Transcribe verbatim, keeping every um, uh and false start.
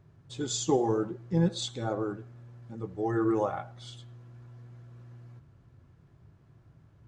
his sword in its scabbard, and the boy relaxed.